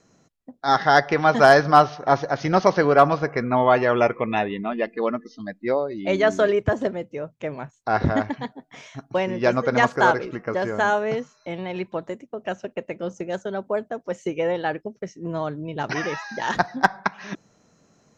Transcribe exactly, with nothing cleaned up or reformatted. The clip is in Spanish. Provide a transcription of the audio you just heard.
Ajá, ¿qué más da? Es más, as- así nos aseguramos de que no vaya a hablar con nadie, ¿no? Ya que bueno que se metió Ella y... solita se metió, ¿qué más? Ajá, Bueno, sí, ya no entonces ya tenemos que dar sabes, ya explicación. sabes, en el hipotético caso que te consigas una puerta, pues sigue de largo, pues no, ni la mires, ya.